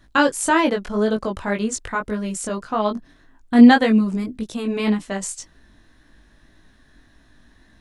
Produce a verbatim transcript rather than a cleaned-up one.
Outside of political parties properly so-called, another movement became manifest.